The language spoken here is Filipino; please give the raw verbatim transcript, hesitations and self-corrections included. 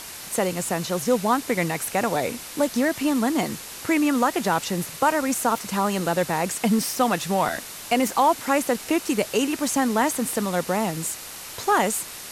Setting essentials you'll want for your next getaway, like European linen, premium luggage options, buttery soft Italian leather bags, and so much more. And is all priced at fifty to eighty percent less than similar brands. Plus,